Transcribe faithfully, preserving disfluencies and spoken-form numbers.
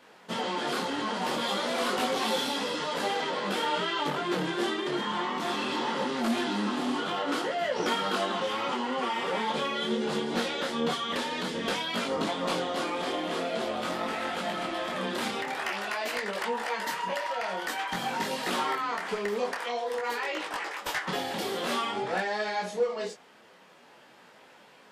To look all right. That's when we